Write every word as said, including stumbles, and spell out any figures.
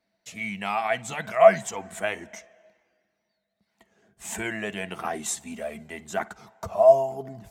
Tina ein Sack Reis umfällt. Fülle den Reis wieder in den Sack, Korn